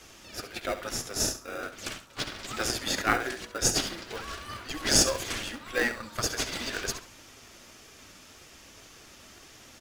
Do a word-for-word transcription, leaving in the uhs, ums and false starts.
So, ich glaube, dass, dass, äh, dass ich mich gerade über Steam und Ubisoft und Uplay und was weiß ich nicht alles